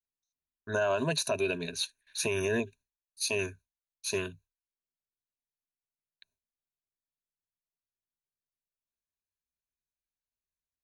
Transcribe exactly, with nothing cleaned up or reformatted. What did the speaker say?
Não, era uma ditadura mesmo. Sim, ele- sim, sim.